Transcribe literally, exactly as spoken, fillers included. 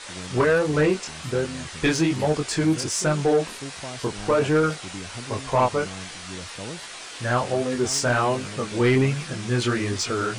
Where late the busy multitudes assembled for pleasure or profit, now only the sound of wailing and misery is heard.